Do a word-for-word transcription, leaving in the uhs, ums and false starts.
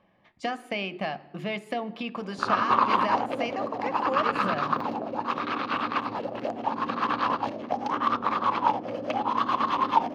Já aceita versão Kiko do Chaves, ela aceita qualquer coisa.